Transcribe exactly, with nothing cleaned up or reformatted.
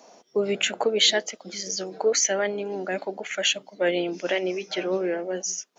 ubica uko ubishatse kugeza ubwo usaba n'inkunga yo kugufasha kubarimbura ntibigire uwo bibabaza